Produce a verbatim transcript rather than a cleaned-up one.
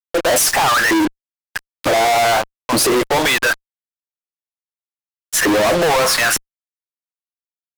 dez K, olha aí, pra conseguir comida. Seria uma boa, assim,